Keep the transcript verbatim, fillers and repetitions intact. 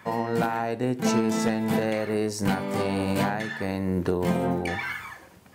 Don't lie the truth and there is nothing I can do.